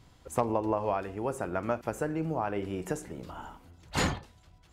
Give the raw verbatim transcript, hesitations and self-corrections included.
صلى الله عليه وسلم فسلموا عليه تسليما.